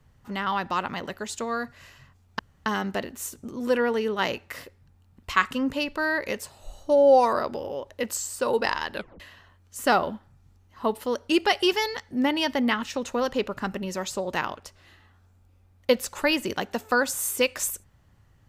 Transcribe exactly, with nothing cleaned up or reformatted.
now I bought at my liquor store. Um, but it's literally like packing paper. It's horrible. It's so bad. So hopefully, but even many of the natural toilet paper companies are sold out. It's crazy. Like the first six